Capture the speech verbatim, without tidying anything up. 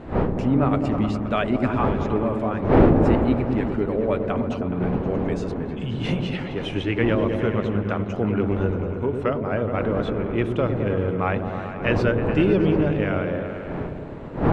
Klimaaktivist, der ikke har en stor erfaring, til ikke bliver kørt over af damptrumlen af Morten Messerschmidt. Ja, jeg synes ikke, at jeg opførte mig som en damptrumle. Hun havde været på før mig, og var det også efter øh, mig. Altså, det jeg mener er...